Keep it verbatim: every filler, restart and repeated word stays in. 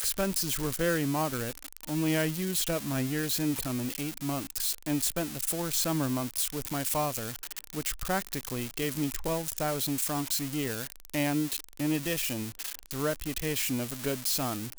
expenses were very moderate, only I used up my year's income in eight months and spent the four summer months with my father, which practically gave me twelve thousand francs a year and, in addition, the reputation of a good son.